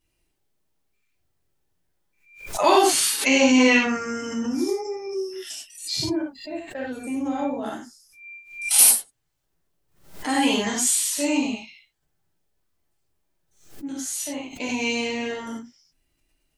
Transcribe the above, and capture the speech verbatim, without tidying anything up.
Uf, eh, lleno de fiesta perdiendo agua. Ay, no sé, no sé. Eh,